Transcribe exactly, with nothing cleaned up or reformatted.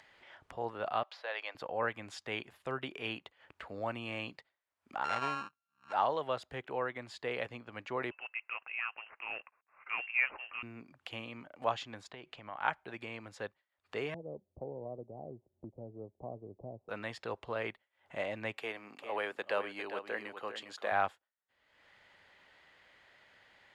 pulled the upset against Oregon State, thirty-eight twenty-eight. I think all of us picked Oregon State. I think the majority of came Washington State came out after the game and said they had to pull a lot of guys because of positive tests, and they still played, and they came away with a W with their new coaching staff.